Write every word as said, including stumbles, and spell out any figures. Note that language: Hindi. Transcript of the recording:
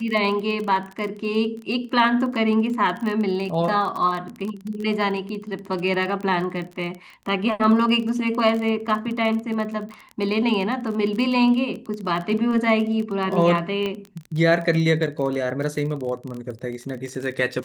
रहेंगे बात करके। एक प्लान तो करेंगे साथ में मिलने और का, और कहीं घूमने जाने की ट्रिप वगैरह का प्लान करते हैं, ताकि हम लोग एक दूसरे को ऐसे काफी टाइम से मतलब मिले नहीं है ना, तो मिल भी लेंगे, कुछ बातें भी हो जाएगी, पुरानी और यादें। यार कर लिया कर कॉल यार, मेरा सही में बहुत मन करता है किसी ना किसी से कैचअप